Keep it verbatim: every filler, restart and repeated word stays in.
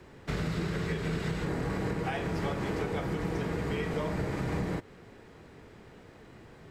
einundzwanzig, ca. fünf Zentimeter.